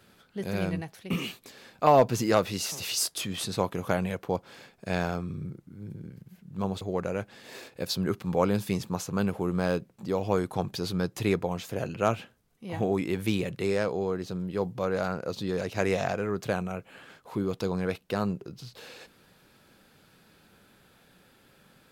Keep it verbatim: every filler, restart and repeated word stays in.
Lite mindre um, Netflix. Ja, precis. Ja, precis. Det finns tusen saker att skära ner på. Um, man måste hårdare. Eftersom det uppenbarligen finns massa människor med... Jag har ju kompisar som är trebarnsföräldrar. Yeah. Och är vd och liksom jobbar, alltså gör karriärer och tränar sju, åtta gånger i veckan.